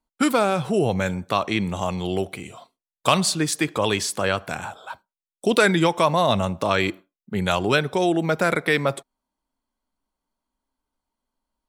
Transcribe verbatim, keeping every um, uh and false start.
Hyvää huomenta, Inhan lukio. Kanslisti Kalistaja täällä. Kuten joka maanantai, minä luen koulumme tärkeimmät